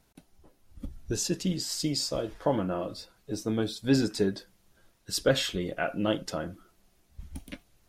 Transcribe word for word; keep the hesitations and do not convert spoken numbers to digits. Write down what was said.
The city's seaside promenade is the most visited, especially at night time.